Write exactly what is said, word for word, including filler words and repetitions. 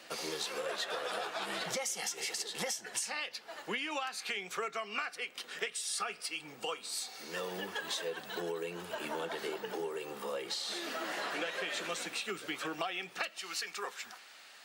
Yes, yes, yes, yes. Listen. Ted, were you asking for a dramatic, exciting voice? No, he said boring. He wanted a boring voice. In that case, you must excuse me for my impetuous interruption.